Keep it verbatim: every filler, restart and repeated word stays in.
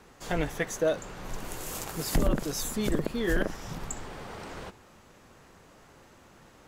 kind of fix that. Let's fill up this feeder here.